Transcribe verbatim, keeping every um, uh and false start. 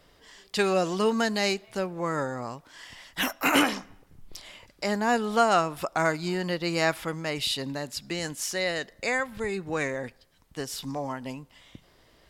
to illuminate the world. And I love our unity affirmation that's being said everywhere this morning.